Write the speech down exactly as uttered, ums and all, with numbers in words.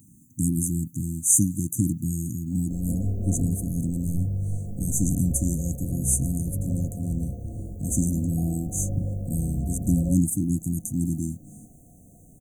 that was at the shoot that could have been at Midway. His wife is Adam now. Uh, she's an M T L activist and has come out on it. Uh, she's in large, um, just being wonderful within the community.